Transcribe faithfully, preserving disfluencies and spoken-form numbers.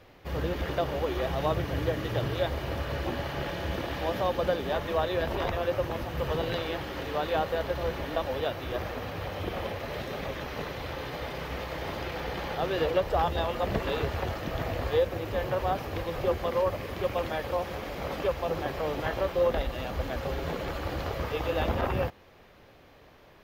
थोड़ी ठंडक हो गई है, हवा भी ठंडी ठंडी चल रही है, मौसम बदल गया। दिवाली वैसे आने वाली तो मौसम तो बदल नहीं है, दिवाली आते आते थोड़ी ठंडक हो जाती है। अभी देख लो चार लेवल का पुल है, एक नीचे अंडर पास, एक उसके ऊपर रोड, उसके ऊपर मेट्रो, उसके ऊपर मेट्रो मेट्रो दो लाइन है यहाँ पर, मेट्रो एक ही लाइन जा रही है।